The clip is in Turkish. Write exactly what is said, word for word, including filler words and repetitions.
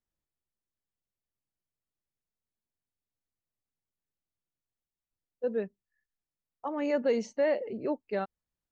Tabii. Ama ya da işte yok ya.